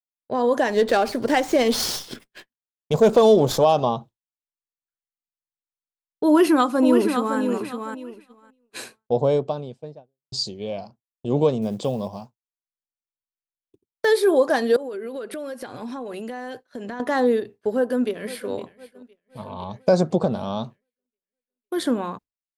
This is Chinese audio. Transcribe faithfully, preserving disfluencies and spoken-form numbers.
哇，我感觉主要是不太现实。你会分我五十万吗？我为什么要分你五十万呢？我会帮你分享喜悦啊，如果你能中的话。但是我感觉我如果中了奖的话，我应该很大概率不会跟别人说啊，但是不可能啊。为什么？